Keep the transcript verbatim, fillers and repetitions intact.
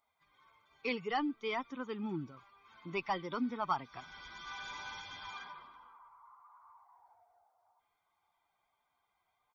El Gran Teatro del Mundo, de Calderón de la Barca.